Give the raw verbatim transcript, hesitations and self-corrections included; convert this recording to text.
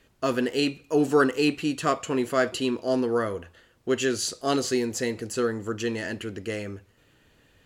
of an A, over an A P top twenty-five team on the road, which is honestly insane considering Virginia entered the game